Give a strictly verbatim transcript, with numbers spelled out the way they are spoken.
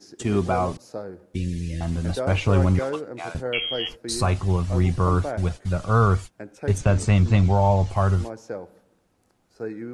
too about so. being the end, and, and especially when you're looking at the cycle of rebirth with the Earth, it's that same thing. We're all a part of myself. So you